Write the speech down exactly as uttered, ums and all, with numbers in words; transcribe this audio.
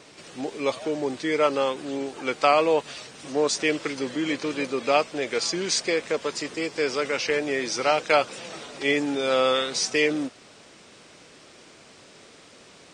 lahko montirana v letalo, bomo s tem pridobili tudi dodatne gasilske kapacitete za gašenje iz zraka in uh, s tem